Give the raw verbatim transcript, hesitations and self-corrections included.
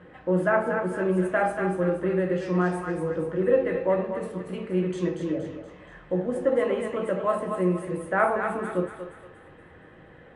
o zakupu sa Ministarstvom poljoprivrede, šumarstva i vodoprivrede podnete su tri krivične prijave. Obustavljena isplata podsticajnih sredstava u iznosu od